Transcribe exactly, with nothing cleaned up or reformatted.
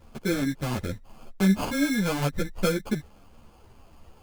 grandfather, and soon Rod had spoken.